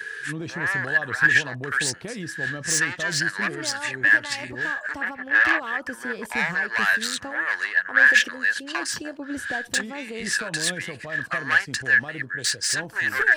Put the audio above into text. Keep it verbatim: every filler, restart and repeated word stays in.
não deixei você bolado, você levou na boa e falou, que é isso, vamos me aproveitar disso mesmo. Não, porque na época tava muito alto esse, esse hype assim, então ao mesmo tempo que não tinha, tinha publicidade pra fazer. E sua mãe, seu pai não ficaram assim, pô, marido prestação, filho?